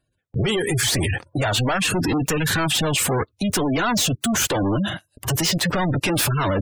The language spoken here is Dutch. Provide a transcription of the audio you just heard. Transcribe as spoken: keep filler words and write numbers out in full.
Meer investeren. Ja, ze waarschuwt in de Telegraaf zelfs voor Italiaanse toestanden. Dat is natuurlijk wel een bekend verhaal.